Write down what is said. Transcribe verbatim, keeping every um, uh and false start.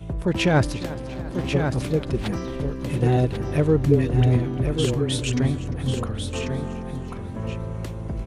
For chastity, for chastity afflicted him, it had ever been between ever source of strength and curse.